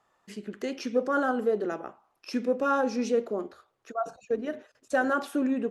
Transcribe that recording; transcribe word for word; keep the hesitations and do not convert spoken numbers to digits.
Difficulté, tu peux pas l'enlever de là-bas. Tu peux pas juger contre. Tu vois ce que je veux dire? C'est un absolu de